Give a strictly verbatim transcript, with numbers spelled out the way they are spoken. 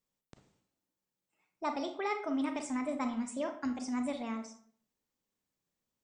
La pel·lícula combina personatges d'animació amb personatges reals.